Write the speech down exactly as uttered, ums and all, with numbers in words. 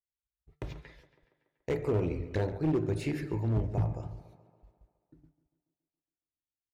Eccolo lì, tranquillo e pacifico come un papa.